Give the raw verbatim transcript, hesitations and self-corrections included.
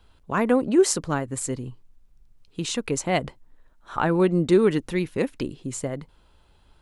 Why don't you supply the city?" He shook his head. "I wouldn't do it at three fifty," he said.